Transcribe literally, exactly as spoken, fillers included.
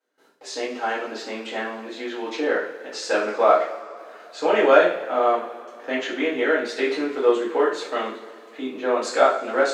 The same time on the same channel in his usual chair at seven o'clock. So anyway, um, thanks for being here, and stay tuned for those reports from Pete and Joe and Scott and the rest.